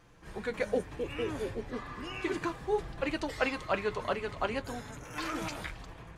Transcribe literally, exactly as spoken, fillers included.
オッケーオッケー。おおおおおお。来てくれか。おありがとうありがとうありがとうありがとうありがとう。